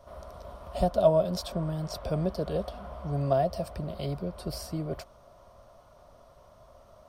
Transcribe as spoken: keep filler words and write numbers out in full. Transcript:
Had our instruments permitted it, we might have been able to see the